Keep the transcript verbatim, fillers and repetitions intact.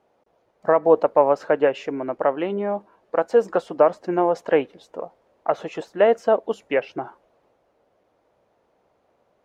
Работа по восходящему направлению, процесс государственного строительства, осуществляется успешно.